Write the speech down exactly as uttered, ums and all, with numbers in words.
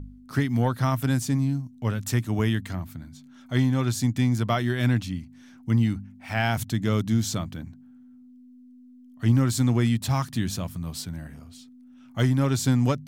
create more confidence in you or to take away your confidence? Are you noticing things about your energy when you have to go do something? Are you noticing the way you talk to yourself in those scenarios? Are you noticing what